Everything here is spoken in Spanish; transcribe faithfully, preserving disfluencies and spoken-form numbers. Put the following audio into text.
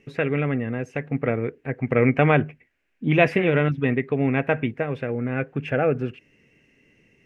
salgo en la mañana es a comprar, a comprar un tamal. Y la señora nos vende como una tapita, o sea, una cucharada, dos